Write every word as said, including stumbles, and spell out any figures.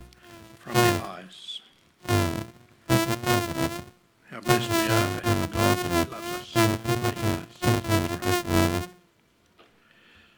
from the eyes. How blessed we are to have a God who loves us.